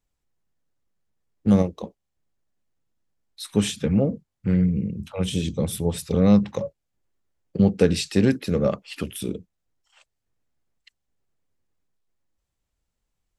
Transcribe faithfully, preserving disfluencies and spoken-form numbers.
まあなんか、少しでも、うん、楽しい時間を過ごせたらなとか思ったりしてるっていうのが一つ